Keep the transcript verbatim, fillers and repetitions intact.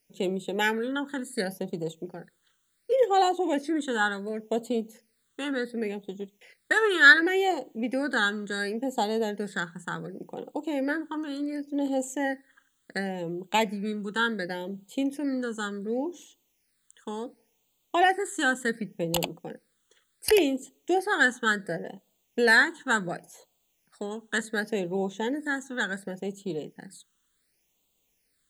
که میشه. معمولا هم خیلی سیاه‌سفیدش میکنه. این حالت رو با چی میشه در آورد؟ با تیتر. من بهتون بگم چجوری. ببینید الان من یه ویدیو دارم اینجا، این پسره داره دو شاخه سواری میکنه. اوکی، من میخوام این یه دونه حس قدیمی بودن بدم. تینت رو میندازم روش. خب حالت سیاه‌سفید پیدا میکنه. تینت دو تا قسمت داره، بلک و وایت. خب قسمت های روشن تصویر و قسمت های تیره تصویر.